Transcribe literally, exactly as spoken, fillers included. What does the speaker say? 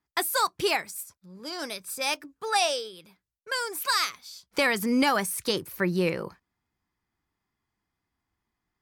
Assault Pierce! Lunatic Blade! Moon Slash! There is no escape for you.